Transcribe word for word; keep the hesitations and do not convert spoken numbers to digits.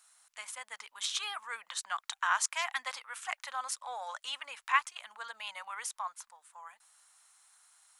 They said that it was sheer rudeness not to ask her, and that it reflected on us all, even if Patty and Wilhelmina were responsible for it.